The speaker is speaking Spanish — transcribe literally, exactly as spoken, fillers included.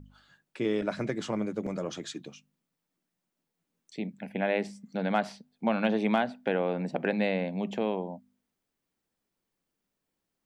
que la gente que solamente te cuenta los éxitos. Sí, al final es donde más, bueno, no sé si más, pero donde se aprende mucho